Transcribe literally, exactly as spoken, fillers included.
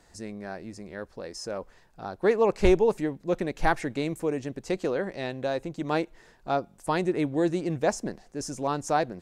using, uh, using AirPlay. So uh, great little cable if you're looking to capture game footage in particular, and uh, I think you might uh, find it a worthy investment. This is Lon Seidman.